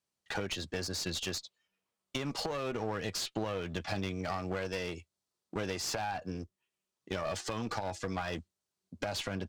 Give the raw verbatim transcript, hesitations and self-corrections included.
coaches' businesses just implode or explode depending on where they where they sat. And you know, a phone call from my best friend at